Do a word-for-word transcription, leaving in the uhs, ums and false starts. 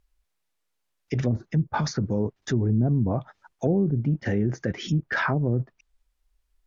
It was impossible to remember all the details that he covered